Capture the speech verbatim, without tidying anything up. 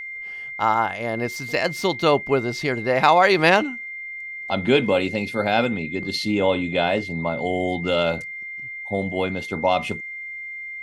Uh, and it's, it's Edsel Dope with us here today. How are you, man? I'm good, buddy. Thanks for having me. Good to see all you guys and my old uh, homeboy, Mister Bob Chappelle.